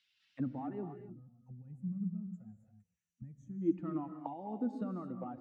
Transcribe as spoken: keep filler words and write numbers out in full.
In a body of water away from other boat traffic, make sure you turn off all other sonar devices